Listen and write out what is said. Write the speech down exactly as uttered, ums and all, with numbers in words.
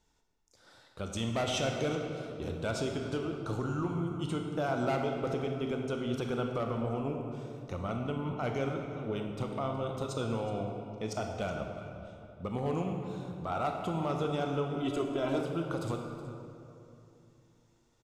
ከዚህም ባሻገር የህዳሴ ግድብ ከሁሉም ኢትዮጵያ ላብ በተገኘ ገንዘብ እየተገነባ በመሆኑ ከማንም አገር ወይም ተቋም ተጽዕኖ የጸዳ ነው። በመሆኑም በአራቱም ማዕዘን ያለው የኢትዮጵያ ህዝብ ከተፈ